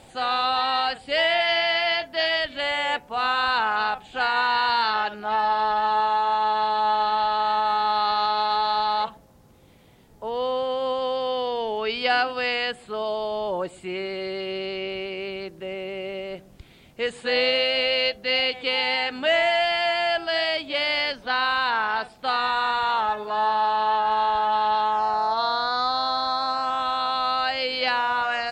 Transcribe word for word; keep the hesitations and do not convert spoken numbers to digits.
Соседи же попшана, уяви сусіди, сидите милые за стола.